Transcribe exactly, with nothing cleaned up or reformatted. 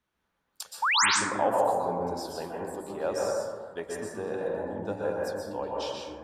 Mit dem Aufkommen des Fremdenverkehrs wechselte eine Minderheit zum Deutschen.